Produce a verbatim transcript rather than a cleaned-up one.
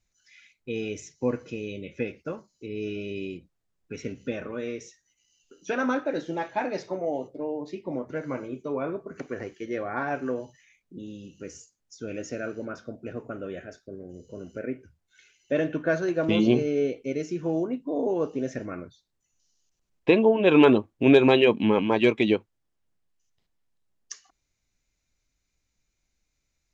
Es porque, en efecto, eh, pues el perro es, suena mal, pero es una carga, es como otro, sí, como otro hermanito o algo, porque pues hay que llevarlo y pues suele ser algo más complejo cuando viajas con un, con un perrito. Pero en tu caso, digamos, Sí, eh, ¿eres hijo único o tienes hermanos? tengo un hermano, un hermano ma- mayor que yo.